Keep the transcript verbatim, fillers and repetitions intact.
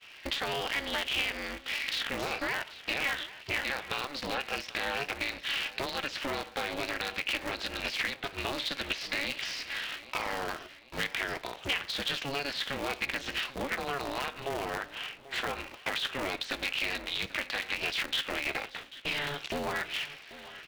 control and let him screw up. Yeah, yeah, yeah. Moms love this guy. I mean, don't let it screw up by whether or not the kid runs into the street, but most of the mistakes are repairable. Yeah. So just let it screw up, because we're going to learn a lot more from our screw-ups than we can you protecting us from screwing it up. Yeah. Or